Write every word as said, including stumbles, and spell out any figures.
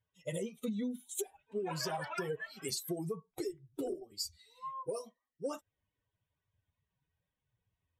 It ain't for you fat boys out there. It's for the big boys. Well, what?